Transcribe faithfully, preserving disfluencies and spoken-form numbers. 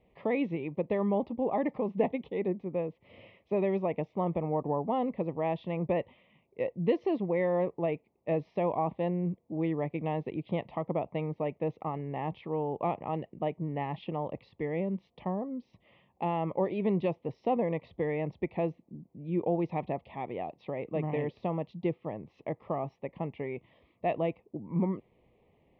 crazy, but there are multiple articles dedicated to this. So there was like a slump in World War One because of rationing, but this is where, like, as so often we recognize that you can't talk about things like this on natural, on, on like national experience terms, um, or even just the Southern experience, because you always have to have caveats, right? Like right. There's so much difference across the country that, like, m-